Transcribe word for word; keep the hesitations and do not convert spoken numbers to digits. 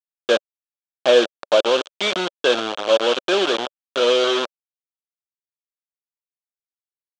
has quite a lot of students and not a lot of buildings, so